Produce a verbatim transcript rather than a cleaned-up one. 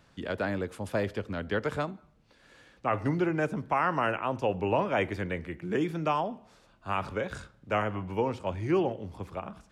die uiteindelijk van vijftig naar dertig gaan? Nou, ik noemde er net een paar, maar een aantal belangrijke zijn denk ik Levendaal, Haagweg. Daar hebben bewoners al heel lang om gevraagd.